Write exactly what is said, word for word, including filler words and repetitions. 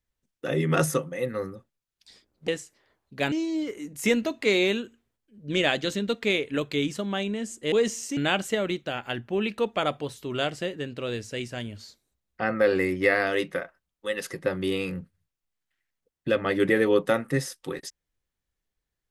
Ahí más o menos, ¿no? Es gan- y siento que él, mira, yo siento que lo que hizo Maines es pues sí, ganarse ahorita al público para postularse dentro de seis años. Ándale, ya ahorita. Bueno, es que también la mayoría de votantes, pues